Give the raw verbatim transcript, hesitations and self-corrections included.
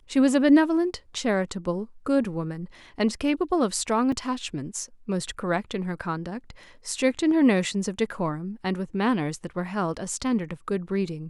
She was a benevolent, charitable, good woman, and capable of strong attachments, most correct in her conduct, strict in her notions of decorum, and with manners that were held a standard of good breeding.